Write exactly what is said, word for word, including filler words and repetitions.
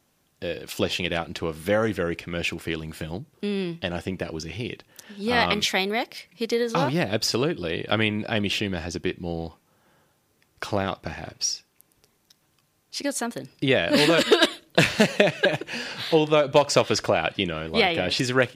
uh, fleshing it out into a very, very commercial-feeling film, mm. and I think that was a hit. Yeah, um, and Trainwreck he did as well. Oh, yeah, absolutely. I mean, Amy Schumer has a bit more clout, perhaps. She got something. Yeah, although... although box office clout, you know, like yeah, yeah. Uh, she's a rec-